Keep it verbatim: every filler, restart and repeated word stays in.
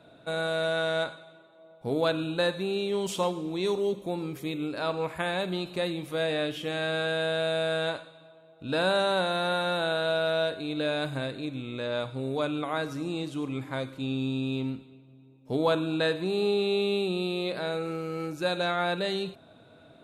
هو الذي يصوركم في الأرحام كيف يشاء لا إله إلا هو العزيز الحكيم هو الذي أنزل عليك